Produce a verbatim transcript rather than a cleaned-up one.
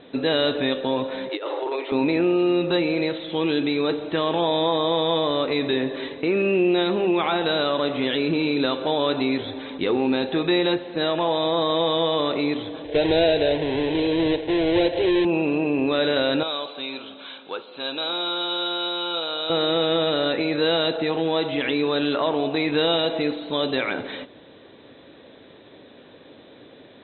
دافق يخرج من بين الصلب والترائب إنه على رجعه لقادر يوم تبلى السرائر فما له من قوة ولا ناصر والسماء ذات الرجع والأرض ذات الصدع